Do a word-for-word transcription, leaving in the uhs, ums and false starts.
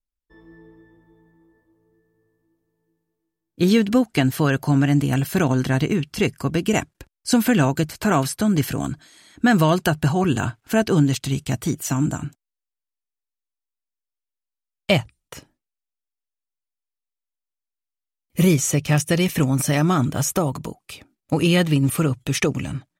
I ljudboken förekommer en del föråldrade uttryck och begrepp som förlaget tar avstånd ifrån, men valt att behålla för att understryka tidsandan. ett. Riese kastade ifrån sig Amandas dagbok och Edvin får upp ur stolen,